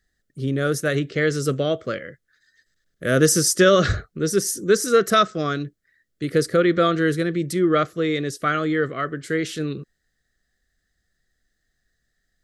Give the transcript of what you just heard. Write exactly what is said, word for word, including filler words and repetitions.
he knows that he cares as a ball player. Uh, this is still this is this is a tough one because Cody Bellinger is going to be due roughly in his final year of arbitration.